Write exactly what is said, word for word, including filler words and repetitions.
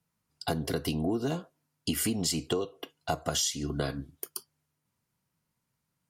Entretinguda i fins i tot apassionant.